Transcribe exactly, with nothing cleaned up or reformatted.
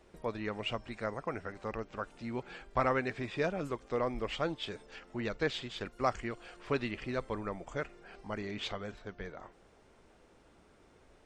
podríamos aplicarla con efecto retroactivo para beneficiar al doctorando Sánchez, cuya tesis, el plagio, fue dirigida por una mujer, María Isabel Cepeda.